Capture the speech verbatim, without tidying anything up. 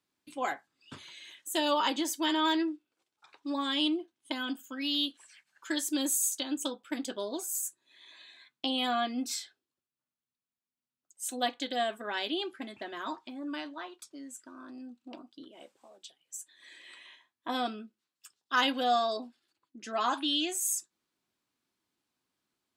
before. So I just went online, found free Christmas stencil printables, and selected a variety and printed them out. And my light is gone wonky. I apologize. Um, I will draw these